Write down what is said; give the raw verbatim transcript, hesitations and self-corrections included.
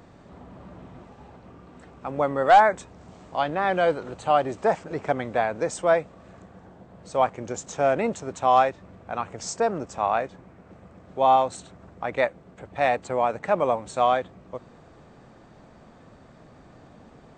And when we're out, I now know that the tide is definitely coming down this way, so I can just turn into the tide and I can stem the tide whilst I get prepared to either come alongside